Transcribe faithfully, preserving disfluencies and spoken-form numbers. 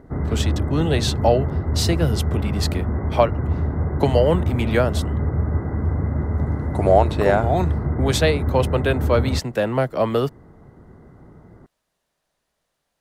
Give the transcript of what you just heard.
på sit udenrigs- og sikkerhedspolitiske hold. Godmorgen, Emil Jørgensen. Godmorgen til jer. Godmorgen. U S A-korrespondent for Avisen Danmark og med